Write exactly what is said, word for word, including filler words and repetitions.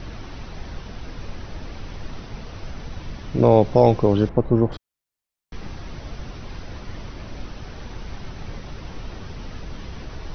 Non, pas encore, j'ai pas toujours.